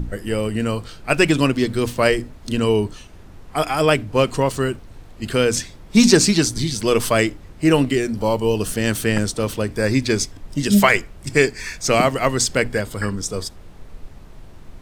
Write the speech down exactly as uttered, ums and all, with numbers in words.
Right, yo, you know, I think it's going to be a good fight. You know, I, I like Bud Crawford because he just he just he just let a fight. He don't get involved with all the fanfare and stuff like that. He just he just fight. So I, I respect that for him and stuff.